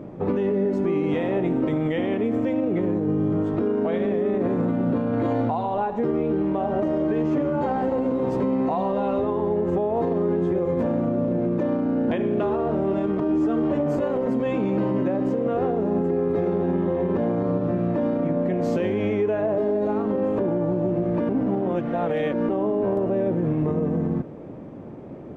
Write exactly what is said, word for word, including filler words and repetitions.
Could this be anything, anything else? When all I dream of is your eyes, all I long for is your touch. And darling, something tells me that's enough. You can say that I'm a fool, but I don't know very much.